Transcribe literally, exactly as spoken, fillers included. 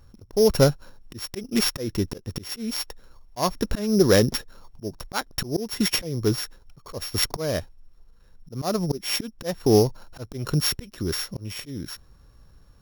The porter distinctly stated that the deceased, after paying the rent, walked back towards his chambers across the square, the mud of which should therefore have been conspicuous on his shoes.